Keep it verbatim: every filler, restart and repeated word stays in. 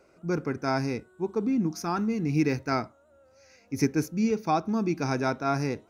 भर पड़ता है, वो कभी नुकसान में नहीं रहता। इसे तस्बीह फातिमा भी कहा जाता है।